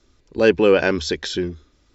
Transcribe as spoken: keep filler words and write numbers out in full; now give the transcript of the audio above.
Lay blue at M six soon.